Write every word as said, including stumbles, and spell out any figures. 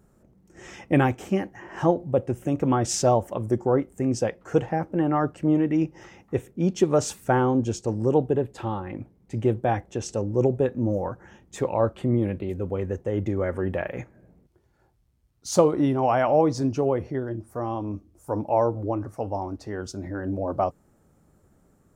And I can't help but to think of myself of the great things that could happen in our community if each of us found just a little bit of time to give back just a little bit more to our community the way that they do every day. So, you know, I always enjoy hearing from, from our wonderful volunteers and hearing more about